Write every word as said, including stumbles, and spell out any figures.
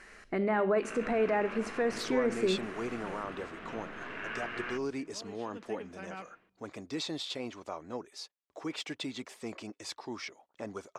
and now waits to pay it out of his first curacy. To our nation waiting around every corner, adaptability is more important than ever. When conditions change without notice, quick strategic thinking is crucial, and with